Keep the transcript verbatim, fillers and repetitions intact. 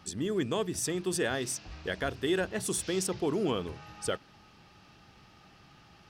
dois mil e novecentos reais e a carteira é suspensa por um ano. Se a